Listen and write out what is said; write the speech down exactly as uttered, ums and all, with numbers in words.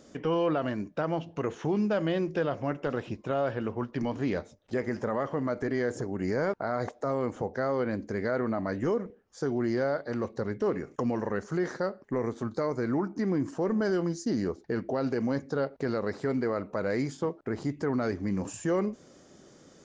Que todo lamentamos profundamente las muertes registradas en los últimos días, ya que el trabajo en materia de seguridad ha estado enfocado en entregar una mayor seguridad en los territorios, como lo refleja los resultados del último informe de homicidios, el cual demuestra que la región de Valparaíso registra una disminución